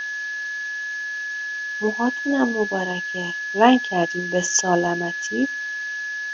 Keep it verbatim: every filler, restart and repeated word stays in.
موهاتونم مبارکه، رنگ کردین به سالمتی.